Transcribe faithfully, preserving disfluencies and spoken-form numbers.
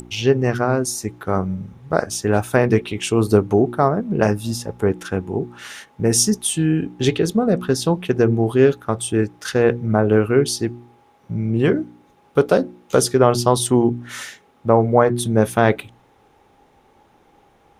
général, c'est comme, ben, c'est la fin de quelque chose de beau quand même. La vie, ça peut être très beau. Mais si tu, j'ai quasiment l'impression que de mourir quand tu es très malheureux, c'est mieux, peut-être, parce que dans le sens où, ben, au moins tu mets fin à quelque